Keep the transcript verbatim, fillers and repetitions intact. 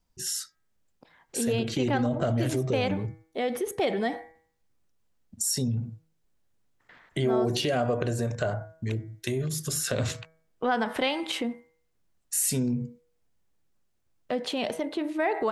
isso. E Sendo aí que ele fica não tá no me desespero. ajudando. É o desespero, né? Sim, eu Nossa. odiava apresentar. Meu Deus do céu. Lá na frente, Sim, eu tinha, eu sempre tive vergonha.